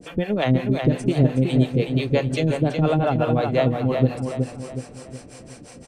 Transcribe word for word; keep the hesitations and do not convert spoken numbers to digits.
Spin and you can see her mini effect. You can change the color otherwise they are more beneficial.